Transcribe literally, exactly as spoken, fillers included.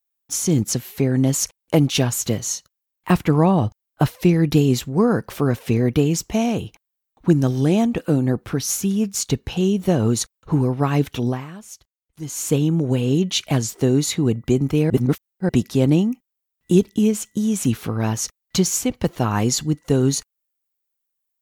sense of fairness and justice. After all, a fair day's work for a fair day's pay. When the landowner proceeds to pay those who arrived last the same wage as those who had been there in the beginning, it is easy for us to sympathize with those